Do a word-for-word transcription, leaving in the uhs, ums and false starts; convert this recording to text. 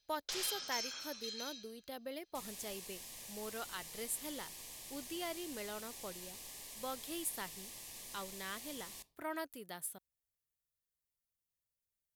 ପଚିଶ ତାରିଖ ଦିନ ଦୁଇଟା ବେଳେ ପହଞ୍ଚାଇବେ। ମୋର ଆଡ୍ରେସ୍ ହେଲା ଉଦିଆରି ମେଳଣ ପଡ଼ିଆ, ବଘେଇ ସାହି, ଆଉ ନାଁ ହେଲା ପ୍ରଣତି ଦାସ।